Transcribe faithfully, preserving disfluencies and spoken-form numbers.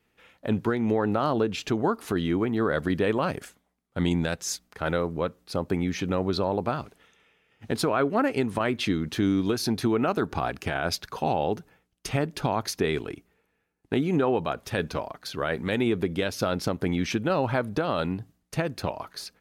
and bring more knowledge to work for you in your everyday life. I mean, that's kind of what Something You Should Know is all about. And so I want to invite you to listen to another podcast called TED Talks Daily. Now, you know about TED Talks, right? Many of the guests on Something You Should Know have done TED Talks.